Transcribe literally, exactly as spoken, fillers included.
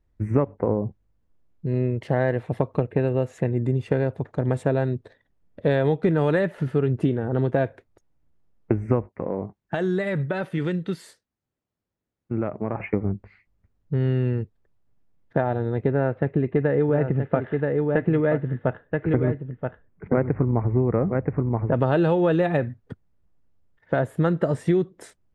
بالظبط اه. مم، مش عارف افكر كده، بس يعني اديني شويه افكر مثلا. آه، ممكن هو لعب في فيورنتينا انا متاكد. بالظبط اه. هل لعب بقى في يوفنتوس؟ لا ما راحش يوفنتوس. امم فعلا انا كده شكلي كده ايه، وقعت كده في شكلي الفخ. كده ايه، وقعت في شكلي وقعت الفخ. في الفخ. شكلي شكلك وقعت في الفخ. وقعت في المحظورة. وقعت في المحظور. طب هل هو لعب في اسمنت اسيوط؟